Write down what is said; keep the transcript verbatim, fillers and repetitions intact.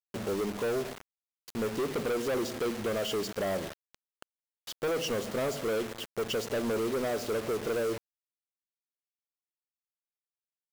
pozemkov sme tieto prevzali späť do našej správy. Spoločnosť Transprojekt počas takmer jedenásť rokov trvajúcej